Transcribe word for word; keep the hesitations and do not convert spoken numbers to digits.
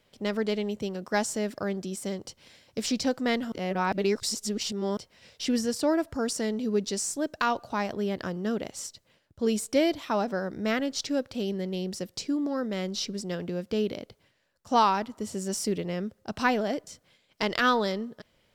never did anything aggressive or indecent. If she took men home, she was the sort of person who would just slip out quietly and unnoticed. Police did, however, manage to obtain the names of two more men she was known to have dated. Claude, this is a pseudonym, a pilot, and Alan,